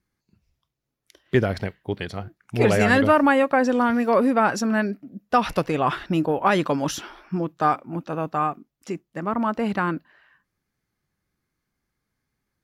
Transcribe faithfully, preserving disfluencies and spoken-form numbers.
Pitääkö ne kutinsa? Kyllä siinä nyt varmaan jokaisella on niin hyvä semmoinen tahtotila, niin aikomus, mutta, mutta tota, sitten varmaan tehdään